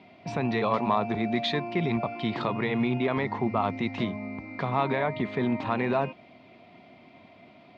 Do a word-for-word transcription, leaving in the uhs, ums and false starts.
संजय और माधुरी दीक्षित की लिंकअप की खबरें मीडिया में खूब आती थी। कहा गया कि फिल्म थानेदार